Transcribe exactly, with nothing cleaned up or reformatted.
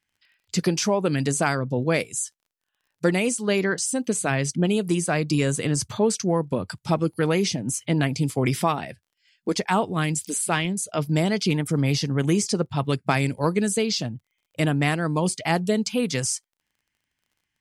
to control them in desirable ways. Bernays later synthesized many of these ideas in his post-war book, Public Relations, in nineteen forty-five, which outlines the science of managing information released to the public by an organization in a manner most advantageous